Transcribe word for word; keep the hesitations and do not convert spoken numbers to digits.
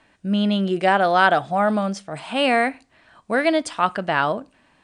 meaning you got a lot of hormones for hair, we're going to talk about